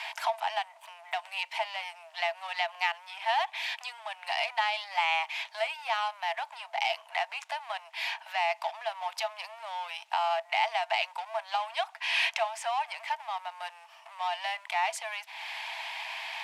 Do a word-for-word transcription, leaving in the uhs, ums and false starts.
không phải là đồng nghiệp hay là làm người làm ngành gì hết, nhưng mình nghĩ đây là lý do mà rất nhiều bạn đã biết tới mình và cũng là một trong những người uh, đã là bạn của mình lâu nhất trong số những khách mời mà mình mời lên cái series.